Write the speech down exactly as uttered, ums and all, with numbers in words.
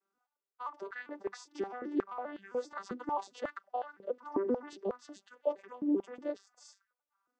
Autoanalytics generally are used as a cross-check on the problem responses to popular water tests.